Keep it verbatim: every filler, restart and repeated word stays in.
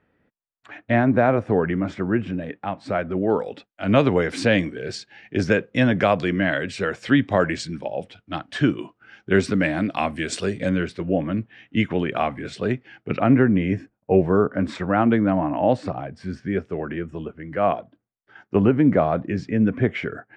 And that authority must originate outside the world. Another way of saying this is that in a godly marriage, there are three parties involved, not two. There's the man, obviously, and there's the woman, equally obviously, but underneath, over, and surrounding them on all sides is the authority of the living God. The living God is in the picture,